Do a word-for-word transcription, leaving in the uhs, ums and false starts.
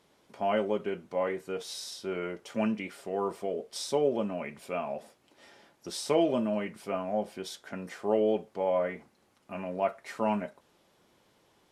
piloted by this uh, twenty-four volt solenoid valve. The solenoid valve is controlled by an electronic